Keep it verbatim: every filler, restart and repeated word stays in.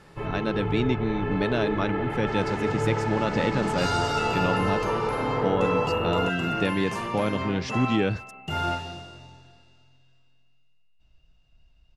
Einer der wenigen Männer in meinem Umfeld, der tatsächlich sechs Monate Elternzeit genommen hat und ähm, der mir jetzt vorher noch eine Studie